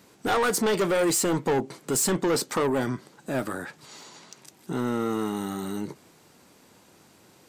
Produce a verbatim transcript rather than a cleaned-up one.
Now let's make a very simple, the simplest program ever. Uh,